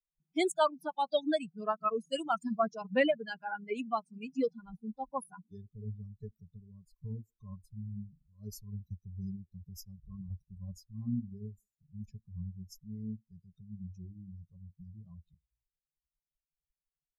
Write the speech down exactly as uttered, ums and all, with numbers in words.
Հենց կառուցապատողների նորակառույցներում արդեն վաճառվել է բնակարանների վաթսունից յոթանասուն տոկոսը։ Երկրորդ կտրվածքով կարծում եմ այս օրենքը կբերի տնտեսական ակտիվացման եւ ինչը կհանգեցնի պետական բյուջեի եկամուտների աճին։